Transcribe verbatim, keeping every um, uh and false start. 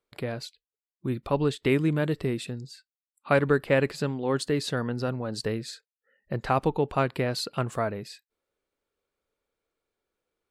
podcast. We publish daily meditations, Heidelberg Catechism Lord's Day sermons on Wednesdays, and topical podcasts on Fridays.